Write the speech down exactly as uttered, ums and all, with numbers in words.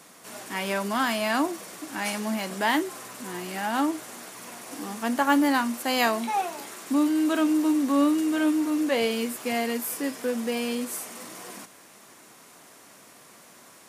Ayaw mo? Ayaw? Ayaw mo headband? Ayaw? Oh, kanta ka na lang. Sayaw. Boom, boom, boom, boom, boom, boom, bass. Got a super bass.